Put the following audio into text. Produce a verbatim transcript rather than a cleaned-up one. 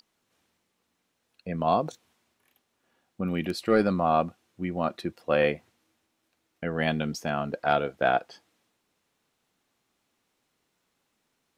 a mob. When we destroy the mob, we want to play a random sound out of that